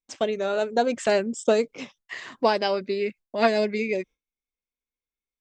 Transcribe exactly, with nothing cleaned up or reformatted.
It's funny though, that that makes sense, like, why that would be why that would be, like